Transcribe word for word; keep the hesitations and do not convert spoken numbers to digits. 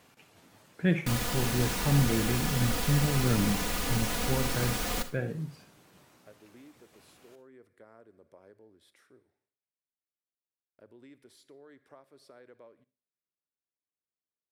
Patients will be accommodated in single rooms in four-bed bays. I believe that the story of God in the Bible is true. I believe the story prophesied about